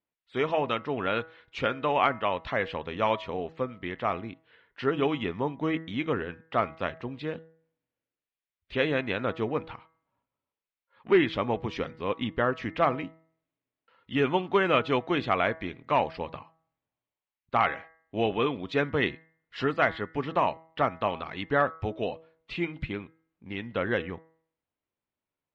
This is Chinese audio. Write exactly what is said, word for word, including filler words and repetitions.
随后呢，众人全都按照太守的要求分别站立，只有尹翁归一个人站在中间。田延年呢就问他，为什么不选择一边去站立？尹翁归呢就跪下来禀告说道，大人，我文武兼备，实在是不知道站到哪一边，不过听凭您的任用。